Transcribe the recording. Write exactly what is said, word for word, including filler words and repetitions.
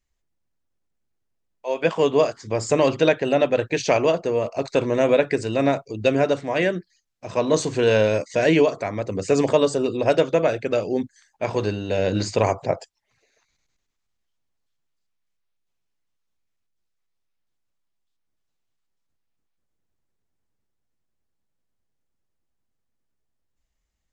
هو بياخد وقت، بس انا قلت لك اللي انا بركزش على الوقت اكتر من انا بركز اللي انا قدامي هدف معين اخلصه في في اي وقت عامه، بس لازم اخلص الهدف ده بعد كده اقوم اخد ال- الاستراحه بتاعتي.